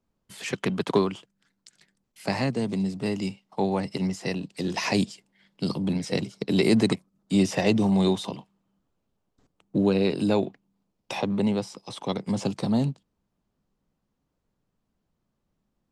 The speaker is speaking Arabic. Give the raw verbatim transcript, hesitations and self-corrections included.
في شركة بترول. فهذا بالنسبة لي هو المثال الحي للأب المثالي اللي قدر يساعدهم ويوصلوا. ولو تحبني بس أذكر مثل كمان.